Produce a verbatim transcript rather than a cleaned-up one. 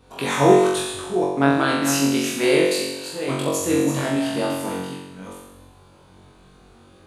gehaucht pur, manchmal ein bisschen gequält und trotzdem unheimlich wertvoll.